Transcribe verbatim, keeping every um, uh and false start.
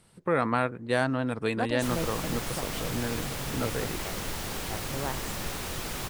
Programar ya no en Arduino, Let ya en us make otro, an en otro software, en exception el, en here otro. for today. Now relax.